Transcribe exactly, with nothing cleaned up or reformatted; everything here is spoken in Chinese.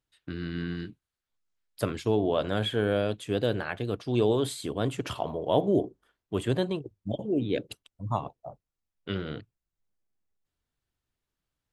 嗯，怎么说？我呢是觉得拿这个猪油喜欢去炒蘑菇，我觉得那个蘑菇也挺好的。嗯